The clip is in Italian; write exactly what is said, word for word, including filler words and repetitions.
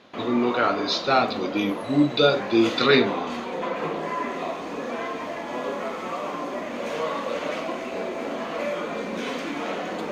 un locale statue dei Buddha dei Tre.